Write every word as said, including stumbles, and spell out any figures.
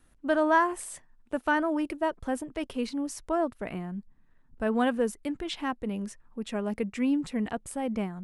But alas, the final week of that pleasant vacation was spoiled for Anne by one of those impish happenings which are like a dream turned upside down.